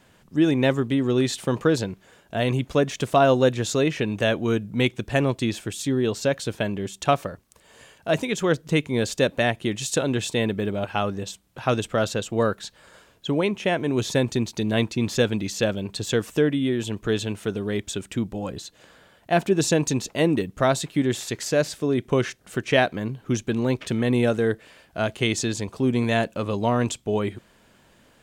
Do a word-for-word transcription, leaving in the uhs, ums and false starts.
really never be released from prison. And he pledged to file legislation that would make the penalties for serial sex offenders tougher. I think it's worth taking a step back here just to understand a bit about how this how this process works. So Wayne Chapman was sentenced in nineteen seventy-seven to serve thirty years in prison for the rapes of two boys. After the sentence ended, prosecutors successfully pushed for Chapman, who's been linked to many other uh, cases, including that of a Lawrence boy.